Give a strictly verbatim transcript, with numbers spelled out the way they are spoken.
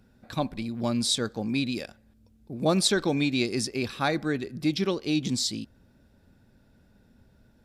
company, One Circle Media. One Circle Media is a hybrid digital agency